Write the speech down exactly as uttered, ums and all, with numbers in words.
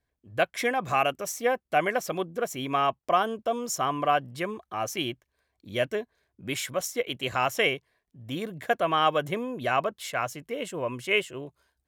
दक्षिणभारतस्य तमिळ्समुद्रसीमाप्रान्तं साम्राज्यम् आसीत् यत् विश्वस्य इतिहासे दीर्घतमावधिं यावत् शासितेषु वंशेषु